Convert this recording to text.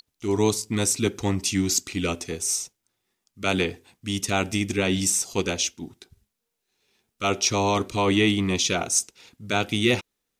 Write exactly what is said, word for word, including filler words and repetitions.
درست مثل پونتیوس پیلاتس. بله، بی تردید رئیس خودش بود. بر چهار پایه‌ای نشست. بقیه